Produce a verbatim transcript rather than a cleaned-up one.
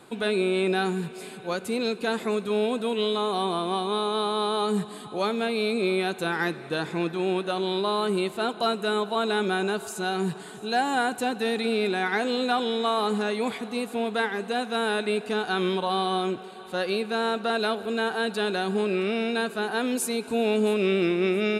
بينه وتلك حدود الله ومن يتعد حدود الله فقد ظلم نفسه لا تدري لعل الله يحدث بعد ذلك أمرا فإذا بلغن أجلهن فأمسكوهن